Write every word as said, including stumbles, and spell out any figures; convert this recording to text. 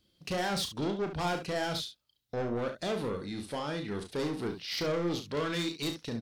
Podcasts, Google Podcasts, or wherever you find your favorite shows. Bernie, it can